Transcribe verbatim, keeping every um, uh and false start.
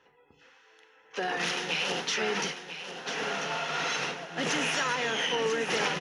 Burning hatred, a desire for revenge.